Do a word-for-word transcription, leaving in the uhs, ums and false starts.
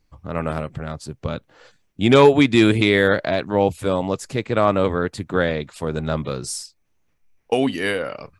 I don't know how to pronounce it, but you know what we do here at Roll Film. Let's kick it on over to Greg for the numbers. Oh, yeah.